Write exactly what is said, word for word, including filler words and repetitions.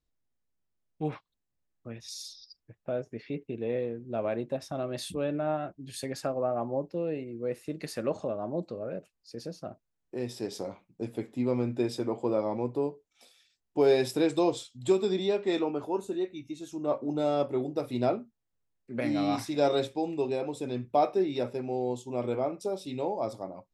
Uf, pues esta es difícil, ¿eh? La varita esa no me suena. Yo sé que es algo de Agamotto y voy a decir que es el ojo de Agamotto. A ver, si es esa. Es esa, efectivamente es el ojo de Agamotto. Pues tres dos. Yo te diría que lo mejor sería que hicieses una, una pregunta final. Venga, Y va. si la respondo, quedamos en empate y hacemos una revancha. Si no, has ganado.